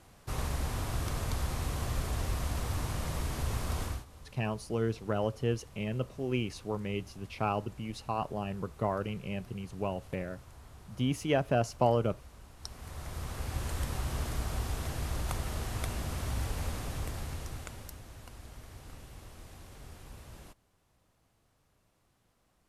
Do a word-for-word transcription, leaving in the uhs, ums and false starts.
Counselors, relatives, and the police were made to the child abuse hotline regarding Anthony's welfare. D C F S followed up.